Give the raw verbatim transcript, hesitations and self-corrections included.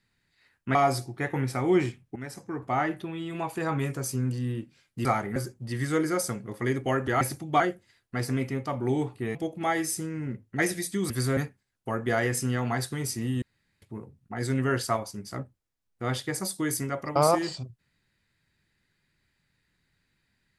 Mas básico, quer começar hoje? Começa por Python e uma ferramenta assim de, de, área, de visualização. Eu falei do Power B I, tipo B I, mas também tem o Tableau, que é um pouco mais assim, mais difícil de usar, né? Power B I assim é o mais conhecido, tipo, mais universal assim, sabe? Eu acho que essas coisas assim dá para Ah, você. sim.